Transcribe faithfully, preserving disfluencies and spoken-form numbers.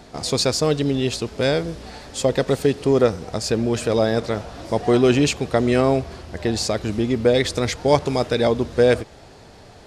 A associação administra o P E V, só que a prefeitura, a Semusf, ela entra com apoio logístico, com caminhão, aqueles sacos big bags, transporta o material do P E V.